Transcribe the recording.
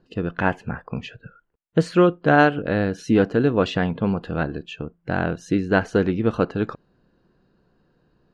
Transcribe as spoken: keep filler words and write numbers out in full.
که به قتل محکوم شده بود. استرود در سیاتل واشنگتن متولد شد. در سیزده سالگی به خاطر